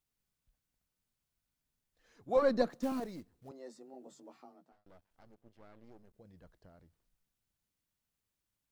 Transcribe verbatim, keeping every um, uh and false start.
Wewe daktari, Mwenyezi Mungu Subhanahu wa Ta'ala amekujalia umekuwa ni daktari.